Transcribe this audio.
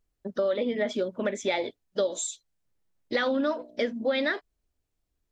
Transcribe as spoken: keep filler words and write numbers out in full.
Legislación comercial dos. La uno es buena